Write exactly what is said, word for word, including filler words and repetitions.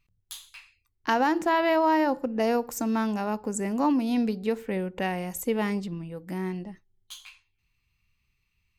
Abantu abeewaayo okuddayo okusoma nga bakuze ng'omuyimbi Geoffrey Lutaaya si bangi mu Uganda.